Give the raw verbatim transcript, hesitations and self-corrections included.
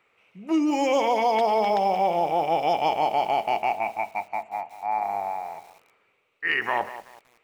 Evil